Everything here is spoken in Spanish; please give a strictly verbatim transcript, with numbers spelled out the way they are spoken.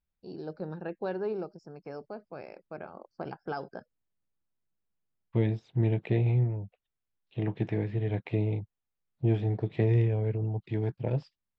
Y lo que más recuerdo y lo que se me quedó pues fue, fueron- fue la flauta. Pues mira que, que lo que te iba a decir era que yo siento que debe haber un motivo detrás,